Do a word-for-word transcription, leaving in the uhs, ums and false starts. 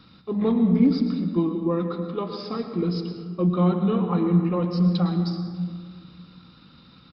Among these people were a couple of cyclists, a gardener I employed sometimes.